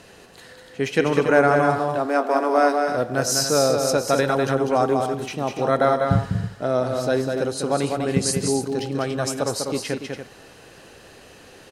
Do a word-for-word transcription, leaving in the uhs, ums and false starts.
Ještě jednou dobré ráno, dámy a pánové. Dnes se tady na úřadu vlády uskutečnila porada zainteresovaných ministrů, kteří mají na starosti čerpání